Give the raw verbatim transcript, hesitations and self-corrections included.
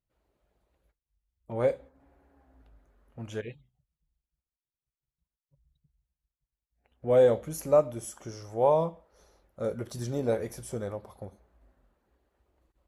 Ouais, on dirait. Ouais, en plus, là, de ce que je vois, euh, le petit déjeuner, il est exceptionnel, hein, par contre.